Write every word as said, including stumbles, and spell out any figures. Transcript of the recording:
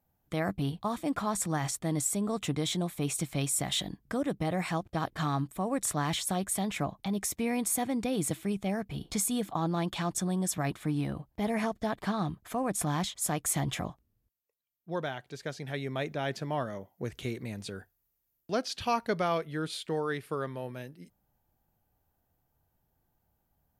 Therapy often costs less than a single traditional face-to-face session. Go to betterhelp.com forward slash Psych Central and experience seven days of free therapy to see if online counseling is right for you. BetterHelp.com forward slash Psych Central. We're back discussing How You Might Die Tomorrow with Kate Manzer. Let's talk about your story for a moment.